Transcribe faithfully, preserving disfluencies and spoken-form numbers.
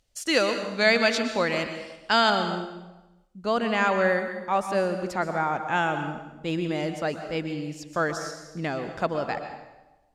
still very much important. Um, golden hour, also we talk about um, baby meds, like baby's first, you know, couple of